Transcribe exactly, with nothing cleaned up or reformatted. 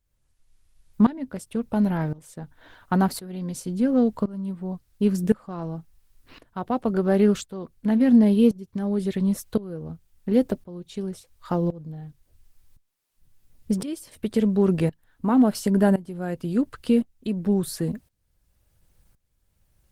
Маме костер понравился. Она все время сидела около него и вздыхала. А папа говорил, что, наверное, ездить на озеро не стоило. Лето получилось холодное. Здесь, в Петербурге, мама всегда надевает юбки и бусы,